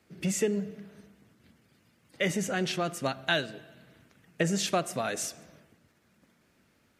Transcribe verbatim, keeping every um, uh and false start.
bisschen, es ist ein Schwarz-Weiß, also, es ist schwarz-weiß.